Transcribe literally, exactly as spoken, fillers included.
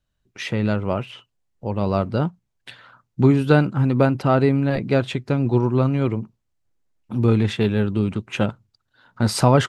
şeyler var oralarda. Bu yüzden hani ben tarihimle gerçekten gururlanıyorum böyle şeyleri duydukça. Hani savaş